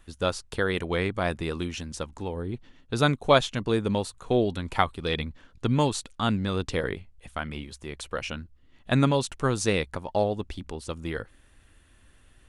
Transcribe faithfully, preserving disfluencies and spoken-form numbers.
is thus carried away by the illusions of glory, is unquestionably the most cold and calculating, the most unmilitary, if I may use the expression, and the most prosaic of all the peoples of the earth.